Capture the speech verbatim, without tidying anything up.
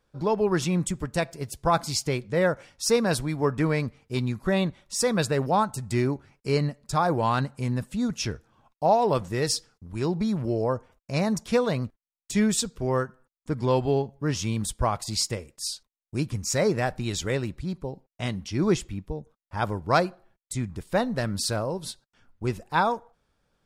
global regime to protect its proxy state there, same as we were doing in Ukraine, same as they want to do in Taiwan in the future. All of this will be war and killing to support the global regime's proxy states. We can say that the Israeli people and Jewish people have a right to defend themselves without